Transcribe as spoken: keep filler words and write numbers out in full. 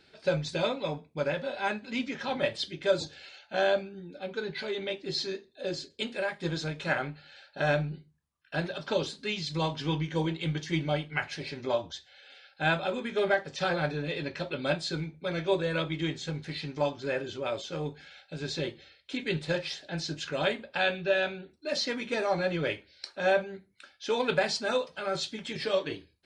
thumbs down or whatever, and leave your comments, because um, I'm going to try and make this as interactive as I can. Um, and of course, these vlogs will be going in between my Mattrician vlogs. Um, I will be going back to Thailand in, in a couple of months, and when I go there, I'll be doing some fishing vlogs there as well. So, as I say, keep in touch and subscribe, and um, let's see how we get on anyway. Um, so all the best now, and I'll speak to you shortly.